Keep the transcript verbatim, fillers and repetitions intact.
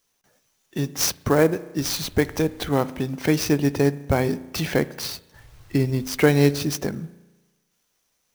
Its spread is suspected to have been facilitated by defects in its drainage system.